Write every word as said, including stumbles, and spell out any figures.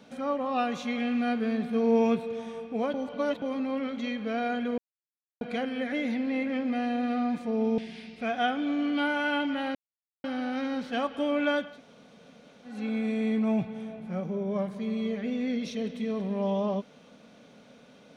الفراش المبثوث وتكون الجبال كالعهن المنفوش فأما من ثقلت موازينه فهو في عيشة راضية